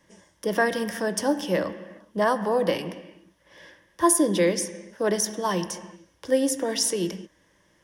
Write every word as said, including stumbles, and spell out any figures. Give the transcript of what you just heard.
Departing for Tokyo, now boarding. Passengers for this flight, please proceed.